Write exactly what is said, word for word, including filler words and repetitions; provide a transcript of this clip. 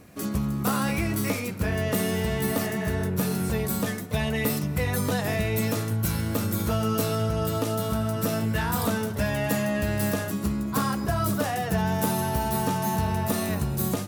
Buying deep end, it seems to vanish in the haze. But now and then I know that I